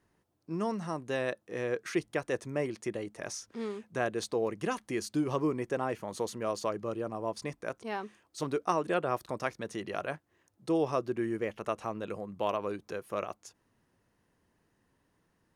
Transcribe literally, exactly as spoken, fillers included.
Någon hade eh, skickat ett mejl till dig, Tess, mm. där det står grattis, du har vunnit en iPhone, så som jag sa i början av avsnittet. Yeah. Som du aldrig hade haft kontakt med tidigare. Då hade du ju vetat att han eller hon bara var ute för att